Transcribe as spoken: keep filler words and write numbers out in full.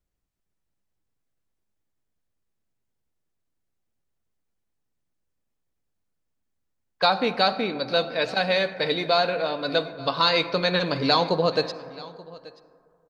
काफी काफी मतलब ऐसा है, पहली बार अ, मतलब वहां एक तो मैंने महिलाओं को बहुत अच्छा